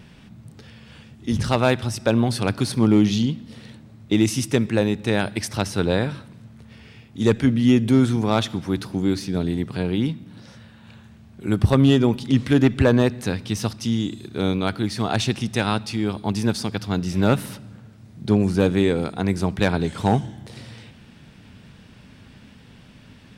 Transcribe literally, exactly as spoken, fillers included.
Il travaille principalement sur la cosmologie et les systèmes planétaires extrasolaires. Il a publié deux ouvrages que vous pouvez trouver aussi dans les librairies. Le premier, donc, Il pleut des planètes, qui est sorti dans la collection Hachette Littérature en dix-neuf cent quatre-vingt-dix-neuf, dont vous avez un exemplaire à l'écran.